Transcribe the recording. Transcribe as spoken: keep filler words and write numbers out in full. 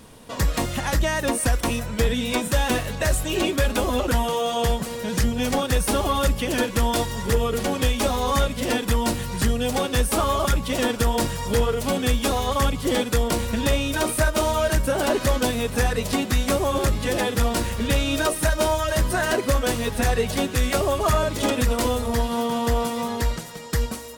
اگر صدقی بریزه دستی بردارم جونمون سار کردم قربون یار کردم جونمون سار کردم قربون یار کردم لیلا سوار ترکمه ترک دیار کردم لیلا سوار ترکمه ترک دیار کردم